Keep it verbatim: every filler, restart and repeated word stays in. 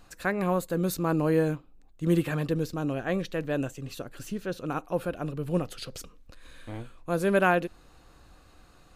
Das Krankenhaus, da müssen mal neue, die Medikamente müssen mal neu eingestellt werden, dass die nicht so aggressiv ist und aufhört, andere Bewohner zu schubsen. Mhm. Und dann sind wir da halt